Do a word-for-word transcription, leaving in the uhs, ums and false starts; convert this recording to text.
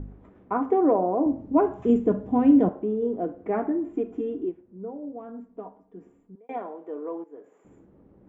After all, what is the point of being a garden city if no one stops to smell the roses?